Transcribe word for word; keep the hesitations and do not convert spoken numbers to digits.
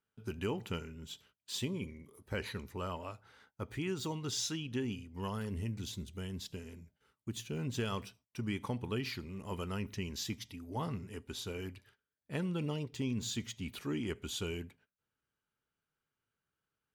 The Deltones singing Passion Flower appears on the C D Brian Henderson's Bandstand, which turns out to be a compilation of a nineteen sixty-one episode and the nineteen sixty-three episode